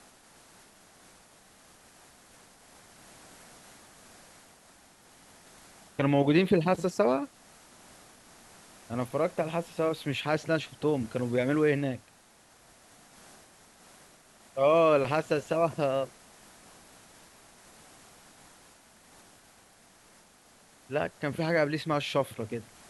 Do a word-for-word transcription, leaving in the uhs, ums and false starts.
كانوا موجودين في الحاسة سوا. انا اتفرجت على الحاسة سوا بس مش حاسس ان انا شفتهم كانوا بيعملوا ايه هناك. اه الحاسة سوا. لا كان في حاجة قبل اسمها الشفرة كده.